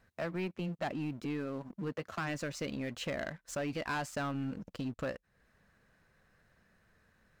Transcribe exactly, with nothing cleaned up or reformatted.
everything that you do with the clients are sitting in your chair. So you can ask them, can you put